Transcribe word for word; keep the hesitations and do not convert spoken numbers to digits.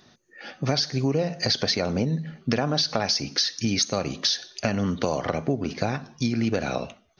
Va escriure especialment drames clàssics i històrics en un to republicà i liberal.